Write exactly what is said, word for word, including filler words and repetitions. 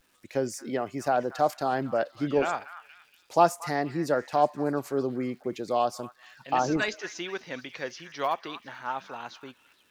because, you know, he's had a tough time, but he goes yeah. plus ten. He's our top winner for the week, which is awesome. And this uh, is nice to see with him because he dropped eight and a half last week.